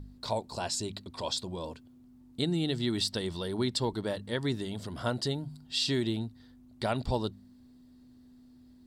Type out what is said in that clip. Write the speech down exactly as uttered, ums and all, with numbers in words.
cult classic across the world. In the interview with Steve Lee, we talk about everything from hunting, shooting, gun politics,